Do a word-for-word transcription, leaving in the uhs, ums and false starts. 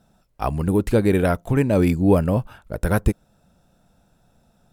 amu nĩ gũtigagĩrĩra kũrĩ na ũiguano gatagatĩ